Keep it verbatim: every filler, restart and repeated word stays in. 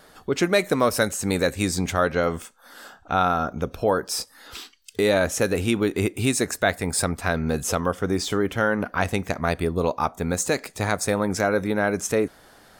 which would make the most sense to me that he's in charge of uh, the ports. Yeah, said that he would. He's expecting sometime midsummer for these to return. I think that might be a little optimistic to have sailings out of the United States.